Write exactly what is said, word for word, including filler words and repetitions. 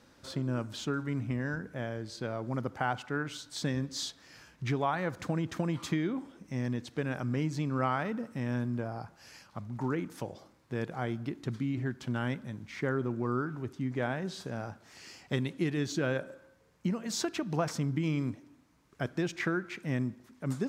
Of serving here as uh, one of the pastors since July of twenty twenty-two, and it's been an amazing ride, and uh, I'm grateful that I get to be here tonight and share the word with you guys. Uh, and it is, uh, you know, it's such a blessing being at this church, and um, this